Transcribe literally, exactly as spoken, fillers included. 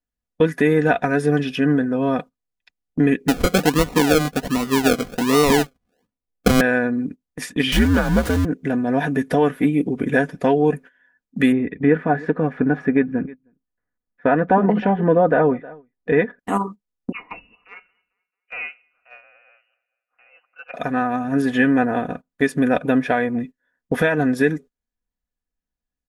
قلت ايه، لا انا لازم انزل جيم، اللي هو م- مش فكرة الناس كلها كانت موجودة، بس اللي هو ايه، آم، الجيم عامة لما الواحد بيتطور فيه وبيلاقي تطور، بي... بيرفع الثقة في النفس جدا. فأنا طبعا ما كنتش عارف الموضوع ده قوي. ايه، اه. انا هنزل جيم، انا جسمي لا ده مش عاجبني. وفعلا نزلت.